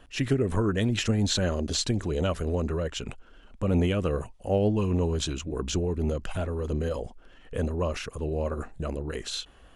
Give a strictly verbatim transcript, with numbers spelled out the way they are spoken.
She could have heard any strange sound distinctly enough in one direction, but in the other, all low noises were absorbed in the patter of the mill and the rush of the water down the race.